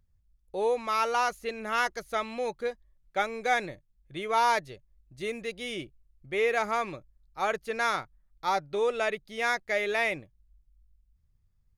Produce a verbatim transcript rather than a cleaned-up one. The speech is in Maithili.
ओ माला सिन्हाक सम्मुख कङ्गन, रिवाज, जिन्दगी, बेरहम, अर्चना आ दो लड़कियाँ कयलनि।